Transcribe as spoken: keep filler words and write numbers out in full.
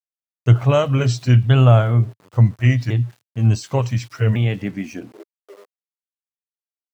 The club listed below competed in the Scottish Premier Division.